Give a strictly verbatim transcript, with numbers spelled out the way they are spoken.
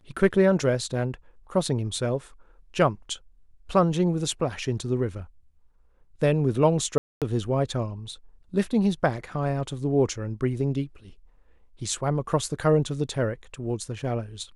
He quickly undressed and, crossing himself, jumped, plunging with a splash into the river. Then, with long strokes of his white arms, lifting his back high out of the water and breathing deeply, he swam across the current of the Terek towards the shallows.